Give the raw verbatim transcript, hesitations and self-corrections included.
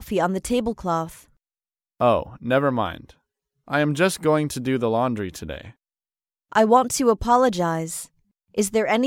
coffee on the tablecloth. Oh, never mind. I am just going to do the laundry today. I want to apologize. Is there any